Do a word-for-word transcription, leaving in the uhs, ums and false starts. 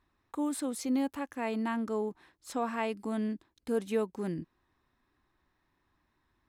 खौ सौसिनो थाखाय नांगौ सहाय गुण धैर्य गुण.